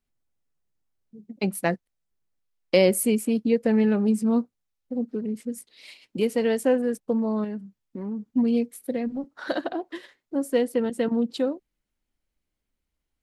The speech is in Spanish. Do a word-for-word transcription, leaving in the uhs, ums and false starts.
Exacto. Eh, sí, sí, yo también lo mismo, como tú dices. Diez cervezas es como mm, muy extremo. No sé, se me hace mucho.